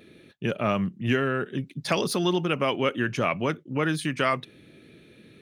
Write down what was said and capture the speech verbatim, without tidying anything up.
Yeah. Um, your tell us a little bit about what your job. What what is your job?